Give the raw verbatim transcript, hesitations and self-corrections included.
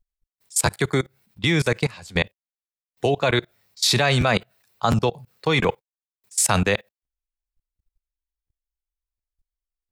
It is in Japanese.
作曲龍崎はじめ、ボーカル白井舞&トイロさんで